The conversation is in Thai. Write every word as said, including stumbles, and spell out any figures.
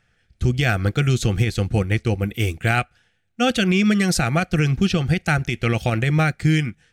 ทุกอย่างมันก็ดูสมเหตุสมผลในตัวมันเองครับนอกจากนี้มันยังสามารถตรึงผู้ชมให้ตามติดตัวละครได้มากขึ้น